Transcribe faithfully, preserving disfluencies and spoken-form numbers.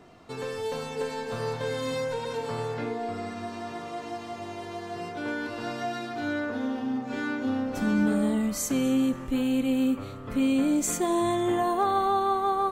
To mercy, pity, peace, and love.